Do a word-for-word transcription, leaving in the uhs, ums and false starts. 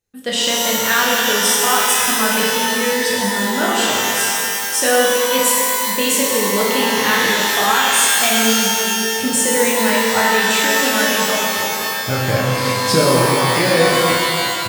the shift and out of those thoughts come our behaviors and our emotions. So it's basically looking at your thoughts and considering, like, are they true and are they helpful? Okay. So if